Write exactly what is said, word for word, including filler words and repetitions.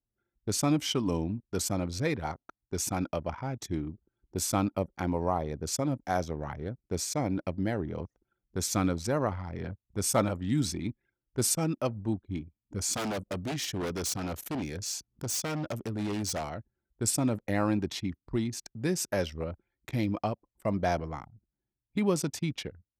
the son of Shallum, the son of Zadok, the son of Ahitub, the son of Amariah, the son of Azariah, the son of Merioth, the son of Zerahiah, the son of Uzi, the son of Buki, the son of Abishua, the son of Phinehas, the son of Eleazar, the son of Aaron the chief priest. This Ezra came up from Babylon. He was a teacher,